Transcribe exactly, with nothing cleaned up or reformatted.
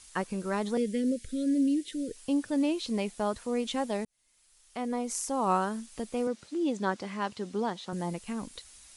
I congratulated them upon the mutual inclination they felt for each other, and I saw that they were pleased not to have to blush on that account.